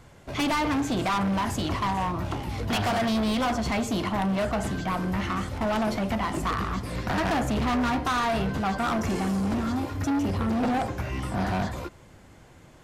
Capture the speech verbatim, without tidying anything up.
ให้ได้ทั้งสีดำและสีทองในกรณีนี้เราจะใช้สีทองเยอะกว่าสีดำนะคะเพราะว่าเราใช้กระดาษสาถ้าเกิดสีทองน้อยไปเราก็เอาสีดำน้อยๆจิ้มสีทองเยอะ